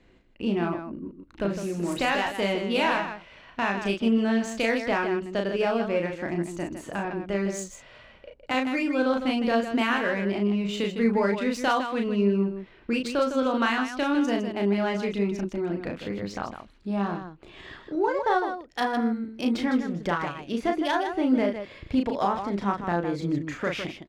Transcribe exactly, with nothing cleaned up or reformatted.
you know, those, those more steps, steps in, yeah. yeah. Um, taking the stairs down instead of the elevator, for instance. Um, there's every little thing does matter, and, and you should reward yourself when you reach those little milestones and, and realize you're doing something really good for yourself. Yeah. What about um, in terms of diet? You said the other thing that people often talk about is nutrition.